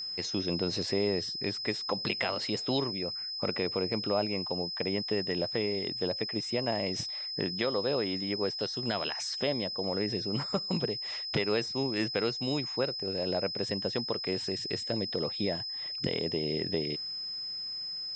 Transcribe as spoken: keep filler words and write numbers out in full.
Jesús, entonces es, es que es complicado, sí es turbio, porque por ejemplo alguien como creyente de la fe, de la fe cristiana es, eh, yo lo veo y digo, esto es una blasfemia, como lo dice su nombre, pero es, un- es- pero es muy fuerte, o sea, la representación porque es, es esta mitología de, de,